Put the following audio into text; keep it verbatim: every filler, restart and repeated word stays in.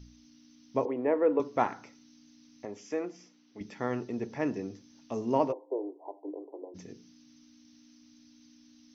But we never look back, and since we turned independent, a lot of things have been implemented.